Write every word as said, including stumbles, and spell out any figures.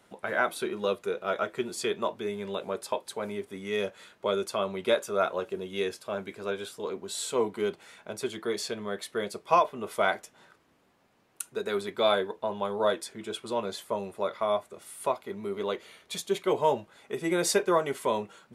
I absolutely loved it. I, I couldn't see it not being in like my top twenty of the year by the time we get to that, like in a year's time, because I just thought it was so good and such a great cinema experience, apart from the fact that there was a guy on my right who just was on his phone for like half the fucking movie. Like, just just go home. If you're gonna sit there on your phone,